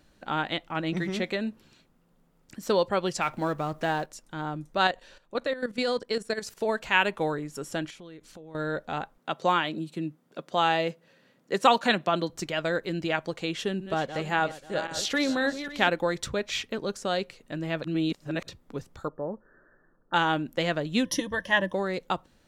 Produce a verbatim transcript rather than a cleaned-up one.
uh, on Angry mm-hmm. Chicken. So we'll probably talk more about that. Um, but what they revealed is there's four categories essentially for uh, applying. You can apply, it's all kind of bundled together in the application, but they have uh, streamer category, Twitch, it looks like, and they have it me with purple. Um, they have a YouTuber category, up